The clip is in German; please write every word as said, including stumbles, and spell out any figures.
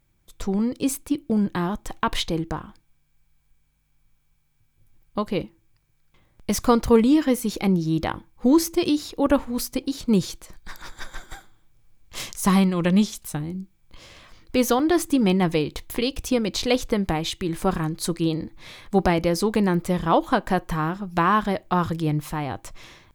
tun ist die Unart abstellbar. Okay. Es kontrolliere sich ein jeder. Huste ich oder huste ich nicht? Sein oder nicht sein. Besonders die Männerwelt pflegt hier mit schlechtem Beispiel voranzugehen, wobei der sogenannte Raucherkatar wahre Orgien feiert.